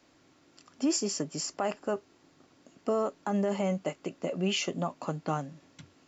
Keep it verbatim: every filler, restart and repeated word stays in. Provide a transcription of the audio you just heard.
this is A despicable underhand tactic that we should not condone